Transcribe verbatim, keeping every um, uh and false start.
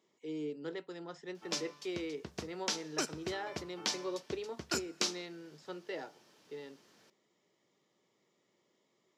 eh, no le podemos hacer entender que tenemos en la familia, tenemos, tengo dos primos que tienen son T E A, tienen